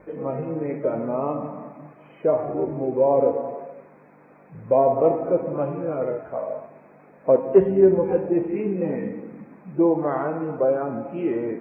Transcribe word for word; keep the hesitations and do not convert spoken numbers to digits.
महीने का नाम शहर मुबारक बाबरकत महीना रखा और इसलिए मुहद्दिसीन ने दो मानी बयान किए।